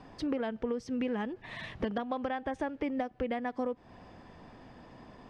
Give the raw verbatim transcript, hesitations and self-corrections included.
sembilan puluh sembilan tentang pemberantasan tindak pidana korupsi